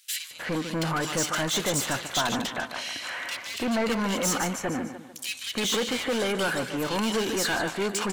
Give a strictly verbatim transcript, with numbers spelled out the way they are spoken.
finden heute Präsidentschaftswahlen statt. Die Meldungen im Einzelnen. Die britische Labour-Regierung will ihre Asylpolitik